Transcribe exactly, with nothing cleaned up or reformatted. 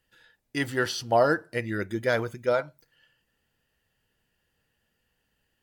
if you're smart and you're a good guy with a gun,